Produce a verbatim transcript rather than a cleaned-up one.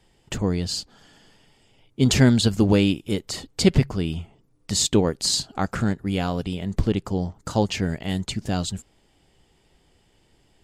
notorious in terms of the way it typically distorts our current reality and political culture and two thousand